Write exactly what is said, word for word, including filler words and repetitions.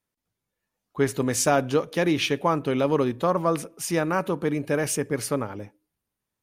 Questo messaggio chiarisce quanto il lavoro di Torvalds sia nato per interesse personale.